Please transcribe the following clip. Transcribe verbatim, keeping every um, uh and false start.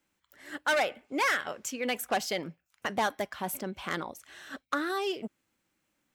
All right, now to your next question about the custom panels. I